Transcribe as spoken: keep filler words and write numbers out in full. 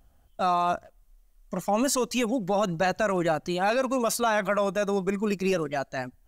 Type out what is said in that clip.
Performance होती है वो बहुत बेहतर हो जाती है। अगर कोई मसला आया खड़ा होता है तो वो बिल्कुल ही क्लियर हो जाता है।